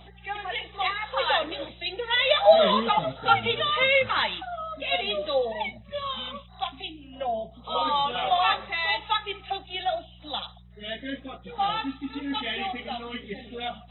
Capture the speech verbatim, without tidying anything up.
佢在面醒嘅呀，哦，咁咁天氣咪，幾年度，發點落，哦，發發點偷雞漏啦。